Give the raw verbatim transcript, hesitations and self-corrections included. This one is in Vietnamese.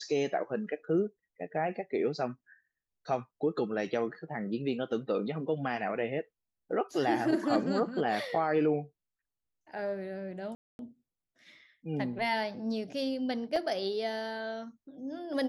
scale tạo hình các thứ các cái các kiểu, xong không, cuối cùng là cho cái thằng diễn viên nó tưởng tượng chứ không có ma nào ở đây hết, rất là hụt hẫng, rất là khoai luôn. Ừ, ừ đúng. Ừ. Thật ra là nhiều khi mình cứ bị uh, mình